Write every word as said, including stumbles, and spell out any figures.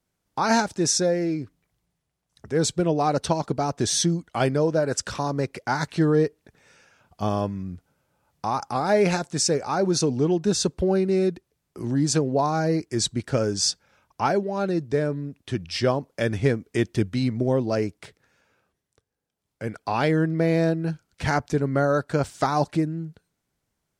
I have to say, there's been a lot of talk about the suit. I know that it's comic accurate. Um, I, I have to say I was a little disappointed. Reason why is because I wanted them to jump and him it to be more like an Iron Man, Captain America, Falcon